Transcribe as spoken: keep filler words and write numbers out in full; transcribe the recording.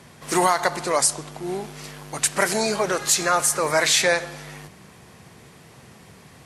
Druhá kapitola Skutků od prvního do třináctého verše